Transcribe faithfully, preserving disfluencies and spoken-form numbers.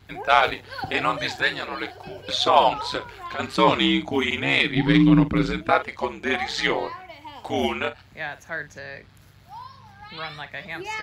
e non disdegnano le cool songs, canzoni in cui i neri vengono presentati con derisione. Kun. Yeah, it's hard to run like a hamster.